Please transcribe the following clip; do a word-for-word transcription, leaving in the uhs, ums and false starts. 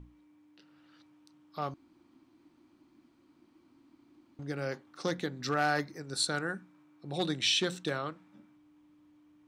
Um, I'm going to click and drag in the center. I'm holding shift down.